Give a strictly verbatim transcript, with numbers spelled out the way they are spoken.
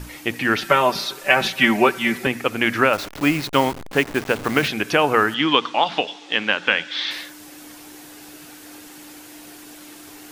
If your spouse asks you what you think of the new dress, please don't take this as permission to tell her you look awful in that thing.